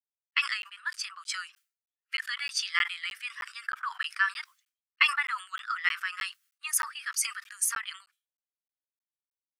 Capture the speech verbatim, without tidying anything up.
Anh ấy biến mất trên bầu trời. Việc tới đây chỉ là để lấy viên hạt nhân cấp độ bảy cao nhất. Anh ban đầu muốn ở lại vài ngày, nhưng sau khi gặp sinh vật từ sao địa ngục,